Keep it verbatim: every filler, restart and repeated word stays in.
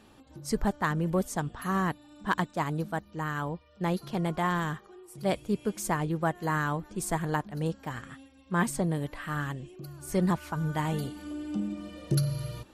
สุภตามีบทสัมภาษณ์พระอาจารย์อยู่วัดลาวในแคนาดาและที่ปรึกษาอยู่วัดลาวที่สหรัฐอเมริกามาเสนอทานเชิญรับฟังได้